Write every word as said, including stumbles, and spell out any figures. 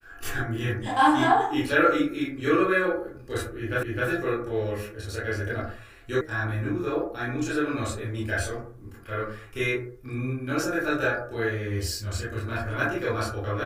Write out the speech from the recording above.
También. Y, y claro, y, y yo lo veo, pues, y gracias por, por eso, sacar ese tema. Yo, a menudo, hay muchos alumnos, en mi caso, claro, que no les hace falta, pues, no sé, pues más gramática o más vocabulario.